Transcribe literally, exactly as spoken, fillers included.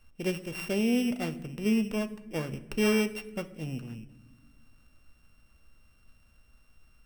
It is the same as the Blue Book or the Peerage of England.